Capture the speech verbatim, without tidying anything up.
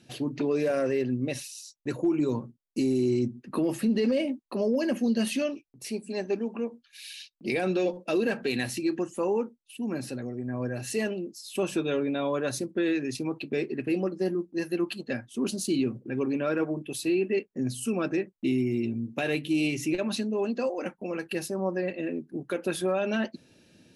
último día del mes de julio, eh, como fin de mes, como buena fundación, sin fines de lucro, llegando a duras penas. Así que, por favor, súmense a la coordinadora, sean socios de la coordinadora. Siempre decimos que pe- le pedimos desde, desde Luquita, súper sencillo, la coordinadora punto c l en Súmate, eh, para que sigamos haciendo bonitas obras como las que hacemos de eh, Carta Ciudadana